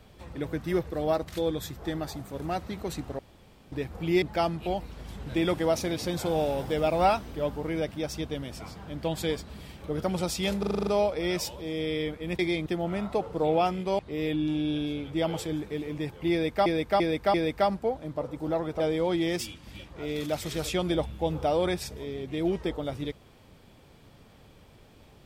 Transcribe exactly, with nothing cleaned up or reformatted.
El objetivo es probar todos los sistemas informáticos y probar el despliegue en campo de lo que va a ser el censo de verdad, que va a ocurrir de aquí a siete meses. Entonces, lo que estamos haciendo es, eh, en, este, en este momento, probando el, digamos, el, el, el despliegue de, campo, de, campo, de, campo, de campo. En particular, lo que está de hoy es eh, la asociación de los contadores eh, de U T E con las direcciones